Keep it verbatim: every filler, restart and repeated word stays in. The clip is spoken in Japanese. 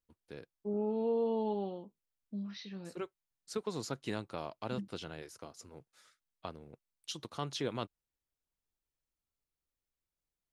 って。おー、面白い。それ、それこそさっきなんか、あれうん。だったじゃないですか。その、あの、ちょっと勘違い、まあ、